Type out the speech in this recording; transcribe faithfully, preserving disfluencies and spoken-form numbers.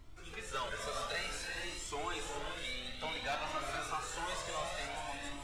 divisão. Essas três funções que estão ligadas às sensações que nós temos quando